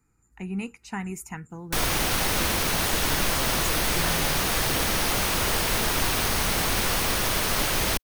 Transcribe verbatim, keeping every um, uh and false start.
A unique Chinese temple located